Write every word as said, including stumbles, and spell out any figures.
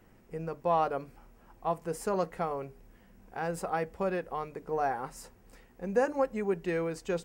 in the bottom of the silicone as I put it on the glass. And then what you would do is just